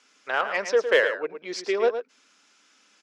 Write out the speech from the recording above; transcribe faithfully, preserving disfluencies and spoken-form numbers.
Now answer fair. Wouldn't you steal it?